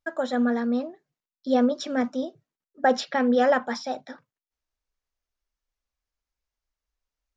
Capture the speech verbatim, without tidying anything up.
Una cosa malament i a mig matí vaig canviar la pesseta.